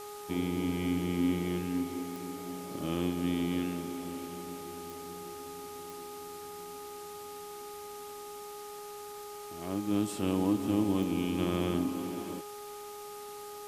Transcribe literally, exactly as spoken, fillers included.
آمين. عبس وتولى